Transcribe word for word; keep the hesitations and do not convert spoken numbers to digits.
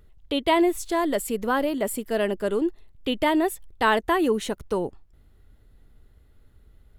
टिटॅनसच्या लसीद्वारे लसीकरण करून टिटॅनस टाळता येऊ शकतो.